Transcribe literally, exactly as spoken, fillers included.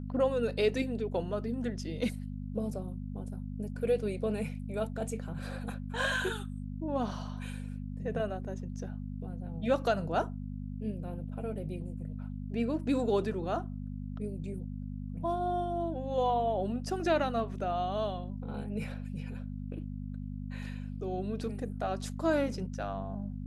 그러면은 애도 힘들고 엄마도 힘들지. 맞아, 맞아. 근데 그래도 이번에 유학까지 가. 우와, 대단하다, 진짜. 맞아. 유학 가는 거야? 응, 나는 팔월에 미국으로 가. 미국? 미국 어디로 가? 미국 뉴욕. 응. 아, 우와, 엄청 잘하나 보다. 아니야, 아니야. 너무 그래서, 좋겠다. 축하해, 응. 진짜.